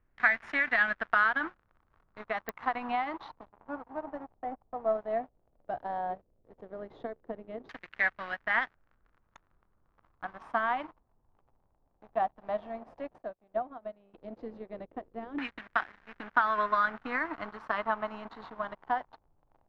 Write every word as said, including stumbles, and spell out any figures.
parts here down at the bottom. We've got the cutting edge. There's a little, little bit of space below there, but uh, it's a really sharp cutting edge, so be careful with that. On the side, we've got the measuring stick, so if you know how many inches you're going to cut down, you can, you can follow along here and decide how many inches you want to cut.